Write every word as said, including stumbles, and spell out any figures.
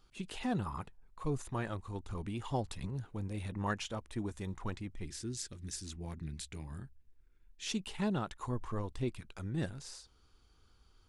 She cannot, quoth my uncle Toby, halting, when they had marched up to within twenty paces of Missus Wadman's door, she cannot, corporal, take it amiss.